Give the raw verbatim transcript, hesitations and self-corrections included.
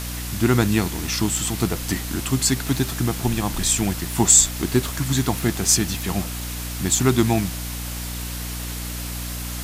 de la manière dont les choses se sont adaptées. Le truc c'est que peut-être que ma première impression était fausse, peut-être que vous êtes en fait assez différents, mais cela demande